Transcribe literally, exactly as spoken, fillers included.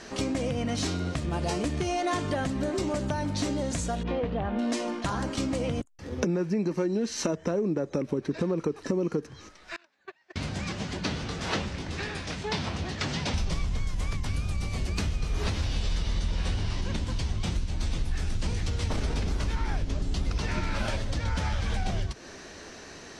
ኪሜነሽ ማዳኒቴን አዳምብ ሞታንችን ሳትዳም አኪሜ እነዚህን ግፈኞች ሳታዩ እንዳታልፏቸው ተመልከቱ ተመልከቱ